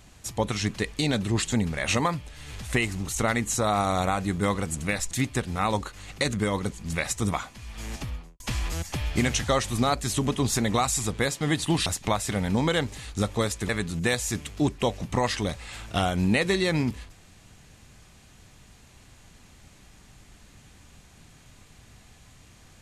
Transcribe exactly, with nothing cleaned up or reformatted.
Potražite i na društvenim mrežama, Facebook stranica Radio Beograd dvesta, Twitter nalog et Beograd dvesta dva. Inače, kao što znate, subotom se ne glasa za pesme, već sluša plasirane numere za koje ste devet do deset u toku prošle a, nedelje.